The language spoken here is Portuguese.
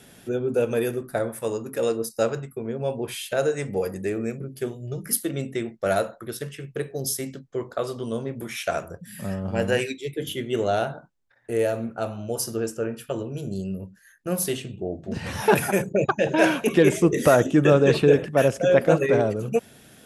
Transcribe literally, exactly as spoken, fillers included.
Lembro da Maria do Carmo falando que ela gostava de comer uma buchada de bode. Daí eu lembro que eu nunca experimentei o prato, porque eu sempre tive preconceito por causa do nome buchada. Mas Aham. daí o dia que eu estive lá, é, a, a moça do restaurante falou: Menino, não seja bobo. Aquele sotaque nordestino que parece que Aí tá eu falei: cantando, né?